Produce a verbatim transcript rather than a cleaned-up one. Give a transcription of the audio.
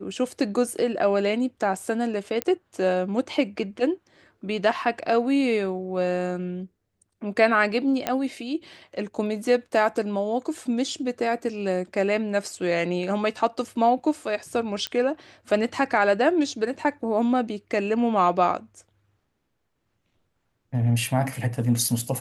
وشفت الجزء الأولاني بتاع السنة اللي فاتت، آه، مضحك جدا، بيضحك قوي و... وكان عاجبني قوي فيه الكوميديا بتاعة المواقف مش بتاعة الكلام نفسه. يعني هما يتحطوا في موقف فيحصل مشكلة فنضحك على ده، مش بنضحك وهما بيتكلموا مع بعض. يعني مش معاك في الحتة دي، بس مصطفى